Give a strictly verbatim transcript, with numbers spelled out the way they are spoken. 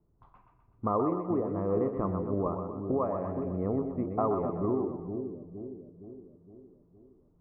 Mawingu yanayoleta mvua huwa ya rangi nyeusi au ya bluu?